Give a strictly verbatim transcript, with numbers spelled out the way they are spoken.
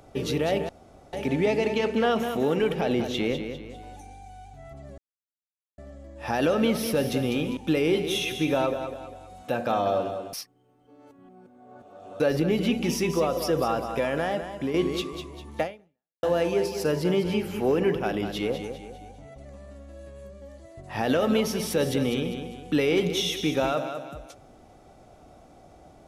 जरा कृपया करके अपना फोन उठा लीजिए। हेलो मिस सजनी, please pick up the call. सजनी जी, किसी को आपसे बात करना है, प्लीज टाइम लगाइए। सजनी जी फोन उठा लीजिए। हेलो मिस सजनी, प्लीज पिक अप